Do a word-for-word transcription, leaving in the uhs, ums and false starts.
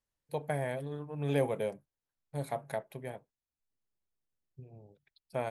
ตัวแปรมันเร็วกว่าเดิมเออครับครับทุกอย่างอืมใช่